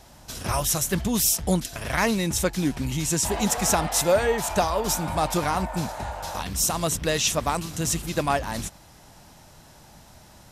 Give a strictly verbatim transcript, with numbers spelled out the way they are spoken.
Raus aus dem Bus und rein ins Vergnügen, hieß es für insgesamt zwölftausend Maturanten. Beim Summer Splash verwandelte sich wieder mal ein